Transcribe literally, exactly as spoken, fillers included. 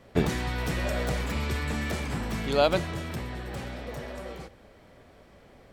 eleven.